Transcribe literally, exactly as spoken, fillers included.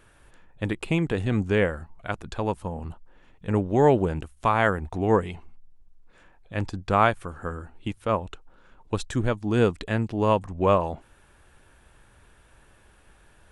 And it came to him there, at the telephone, in a whirlwind of fire and glory. And to die for her, he felt, was to have lived and loved well.